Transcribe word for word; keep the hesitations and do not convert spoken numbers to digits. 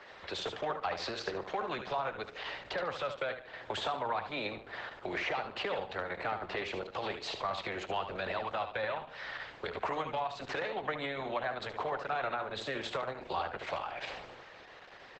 to support ISIS. They reportedly plotted with terror suspect Osama Rahim, who was shot and killed during a confrontation with police. Prosecutors want the men held without bail. We have a crew in Boston today. We'll bring you what happens in court tonight on Eyewitness News starting live at five.